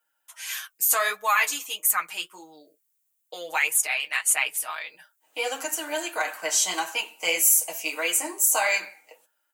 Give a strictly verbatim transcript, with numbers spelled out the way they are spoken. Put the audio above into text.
So why do you think some people always stay in that safe zone? Yeah, look, it's a really great question. I think there's a few reasons. So